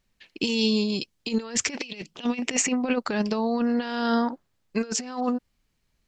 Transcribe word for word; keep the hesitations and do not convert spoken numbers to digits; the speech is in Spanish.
y, y no es que directamente esté involucrando una, no sea un,